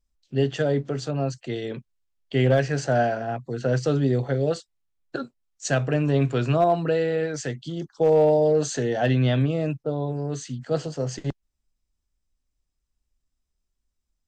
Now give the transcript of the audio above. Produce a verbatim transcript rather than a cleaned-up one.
De hecho, hay personas que, que gracias a, pues, a estos videojuegos se aprenden pues nombres, equipos, eh, alineamientos y cosas así.